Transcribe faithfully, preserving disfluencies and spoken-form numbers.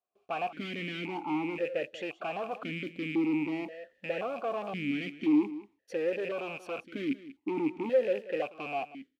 பணக்காரனாக ஆவது பற்றி கனவு கண்டு கொண்டிருந்த மனோகரனின் மனத்தில் சேதுதரின் சொற்கள் ஒரு புயலை கிளப்பின.